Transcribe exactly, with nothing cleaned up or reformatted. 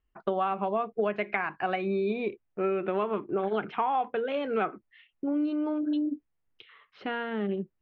ตัวเพราะว่ากลัวจะกัดอะไรงี้เออแต่ว่าแบบน้องอะชอบไปเล่นแบบงุ้งงิ้งงุ้งงิ้งใช่